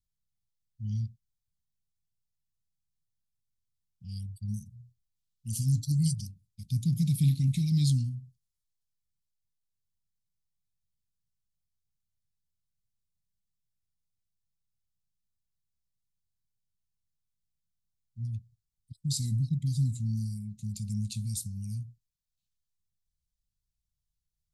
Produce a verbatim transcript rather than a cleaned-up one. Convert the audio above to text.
Ouais. Euh, comme le fameux Covid. T'as quoi, après, t'as fait l'école que à la maison, hein. Ouais. Je pense qu'il y a beaucoup de personnes qui ont, qui ont été démotivées à ce moment-là.